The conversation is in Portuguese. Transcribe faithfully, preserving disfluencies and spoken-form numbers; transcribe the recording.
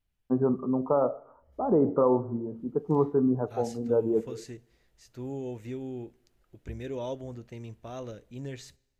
mas eu nunca parei pra ouvir. Assim, o que é que você me Ah, se tu recomendaria? fosse. Se tu ouviu o, o primeiro álbum do Tame Impala, Inner